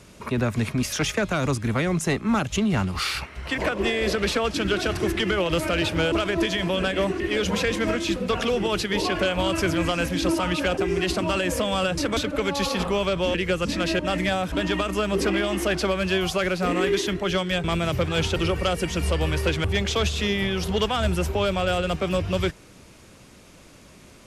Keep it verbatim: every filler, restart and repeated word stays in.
Niedawnych mistrz świata rozgrywający Marcin Janusz. Kilka dni, żeby się odciąć od siatkówki było. Dostaliśmy prawie tydzień wolnego i już musieliśmy wrócić do klubu. Oczywiście te emocje związane z mistrzostwami świata gdzieś tam dalej są, ale trzeba szybko wyczyścić głowę, bo liga zaczyna się na dniach. Będzie bardzo emocjonująca i trzeba będzie już zagrać na najwyższym poziomie. Mamy na pewno jeszcze dużo pracy przed sobą. Jesteśmy w większości już zbudowanym zespołem, ale, ale na pewno nowych